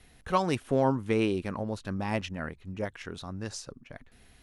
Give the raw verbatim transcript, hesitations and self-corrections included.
could only form vague and almost imaginary conjectures on this subject.